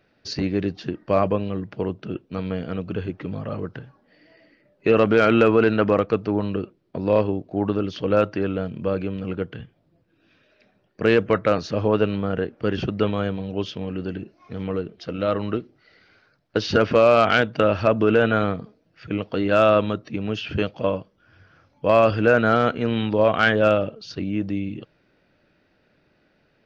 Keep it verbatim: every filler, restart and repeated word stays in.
സ്വീകരിച്ച് പാപങ്ങൾ പുറത്ത് നമ്മെ അനുഗ്രഹിക്കുമാറാവട്ടെ. ഈ റബീഉൽ അവ്വലിന്റെ ബറക്കത്ത് കൊണ്ട് അള്ളാഹു കൂടുതൽ സ്വലാത്ത് ചെല്ലാൻ ഭാഗ്യം നൽകട്ടെ. പ്രിയപ്പെട്ട സഹോദരന്മാരെ, പരിശുദ്ധമായ മങ്കൂസ് മൗലിദിൽ നമ്മൾ ചൊല്ലാറുണ്ട്, അശ്ശഫാഅത ഹബ്ലനാ ഫിൽ ഖിയാമത്തി മുഷ്ഫിഖ വഅഹ്ലനാ ഇൻ ضاع يا سيدي.